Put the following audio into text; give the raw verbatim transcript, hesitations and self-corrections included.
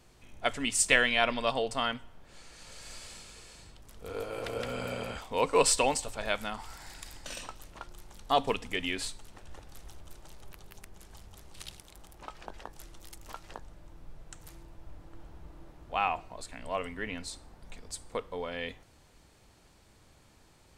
After me staring at him the whole time. Uh, well, look at all the stolen stuff I have now. I'll put it to good use. Wow, that was kind of a lot of ingredients. Okay, let's put away.